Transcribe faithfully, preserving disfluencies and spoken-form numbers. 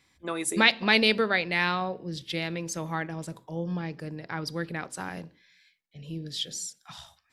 Noisy. My my neighbor right now was jamming so hard. And I was like, oh my goodness. I was working outside and he was just, oh